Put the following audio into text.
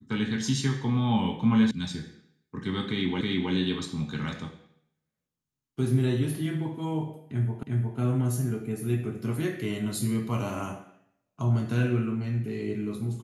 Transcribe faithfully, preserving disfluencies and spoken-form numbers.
el ejercicio, ¿cómo, cómo le haces al gimnasio? Porque veo que igual, que igual ya llevas como que rato. Pues mira, yo estoy un poco enfo- enfocado más en lo que es la hipertrofia, que nos sirve para aumentar el volumen de los músculos.